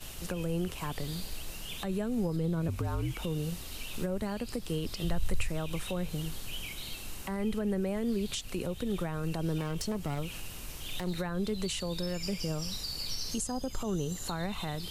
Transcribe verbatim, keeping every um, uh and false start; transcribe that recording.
The Lane Cabin. A young woman on a brown pony rode out of the gate and up the trail before him. And when the man reached the open ground on the mountain above and rounded the shoulder of the hill, he saw the pony far ahead